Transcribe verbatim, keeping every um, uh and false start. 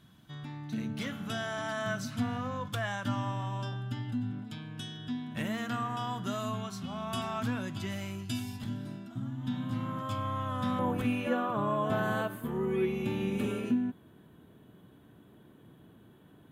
to give us hope at all. And all those harder days, oh, we all are free.